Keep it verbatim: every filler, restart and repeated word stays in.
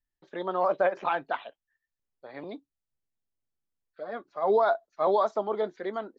فريمان هو اللي هيطلع ينتحر، فاهمني؟ فاهم؟ فهو فهو اصلا مورجان فريمان